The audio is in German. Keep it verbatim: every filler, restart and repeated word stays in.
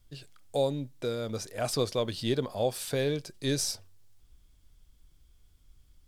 Und äh, das Erste, was, glaube ich, jedem auffällt, ist,